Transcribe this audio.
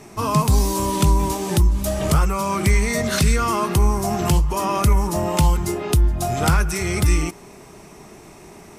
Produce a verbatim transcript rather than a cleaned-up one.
منو این خیابون و بارون ندیدی.